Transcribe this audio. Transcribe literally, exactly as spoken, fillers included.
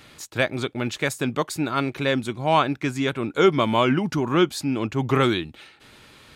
Strecken sich Mensch gestern Boxen an, klemmen sich Haar ins Gesicht und öben mal Luto rülpsen und to grölen.